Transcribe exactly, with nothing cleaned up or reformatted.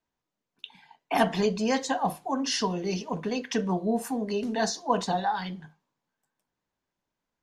Er plädierte auf unschuldig und legte Berufung gegen das Urteil ein.